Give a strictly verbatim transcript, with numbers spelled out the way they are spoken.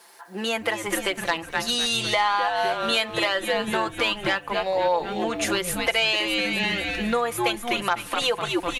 mientras esté tranquila, mientras no tenga como mucho estrés, no esté en clima frío, porque